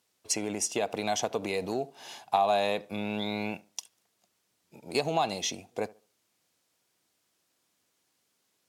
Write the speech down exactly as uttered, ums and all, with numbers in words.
civilisti a prináša to biedu, ale mm, je humánnejší. Pre...